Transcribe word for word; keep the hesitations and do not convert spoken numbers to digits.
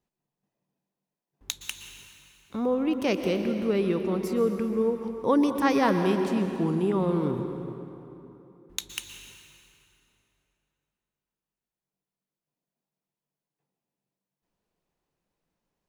Mo rí kẹ̀kẹ́ dúdú ẹyọ kan tí ó dúró, ó ní táyà méjì, kò ní ọrùn.